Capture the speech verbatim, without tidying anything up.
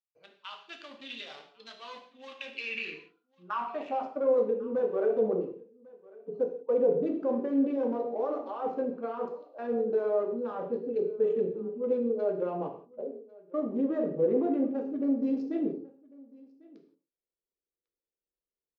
And after Kautilya, in about two hundred A D, Natyashastra was written by Bharata Muni. It's a, quite a big compendium on all arts and crafts and uh, you know, artistic expressions, including uh, drama. Right? So we were very much interested in these things.